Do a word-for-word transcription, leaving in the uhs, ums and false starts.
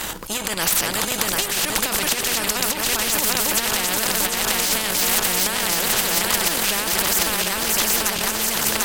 jedenasta, jedenasta, szybka wycieczka do dwóch państw z Izraela.